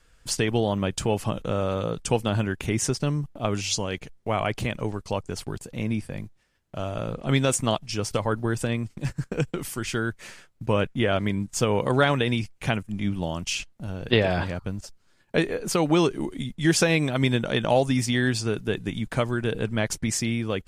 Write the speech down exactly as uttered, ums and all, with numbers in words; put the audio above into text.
stable on my twelve nine hundred K system, I was just like, wow, I can't overclock this worth anything. Uh, I mean, that's not just a hardware thing for sure, but yeah, I mean, so around any kind of new launch, uh, it yeah. definitely happens. So Will, you're saying, I mean, in, in all these years that, that, that you covered at, at Max P C, like